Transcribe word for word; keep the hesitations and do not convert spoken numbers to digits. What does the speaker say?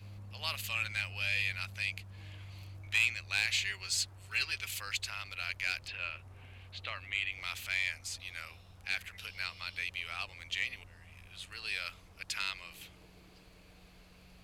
a lot of fun in that way. And I think being that last year was really the first time that I got to start meeting my fans, you know, after putting out my debut album in January, it was really a, a time of